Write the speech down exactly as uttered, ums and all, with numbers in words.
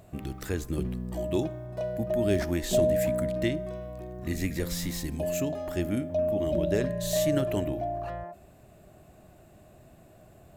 de treize notes en Do, vous pourrez jouer sans difficulté les exercices et morceaux prévus pour un modèle six notes en Do.